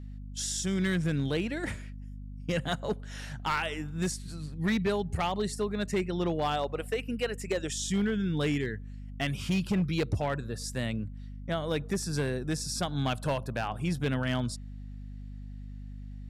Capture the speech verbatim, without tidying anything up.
sooner than later. You know, I this rebuild probably still going to take a little while, but if they can get it together sooner than later, and he can be a part of this thing, you know, like this is a this is something I've talked about. He's been around